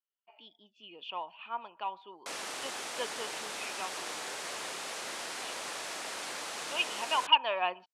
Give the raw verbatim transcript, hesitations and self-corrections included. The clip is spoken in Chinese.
第一季的时候，他们告诉了，就是这次数据告诉我们，所以你还没有看的人，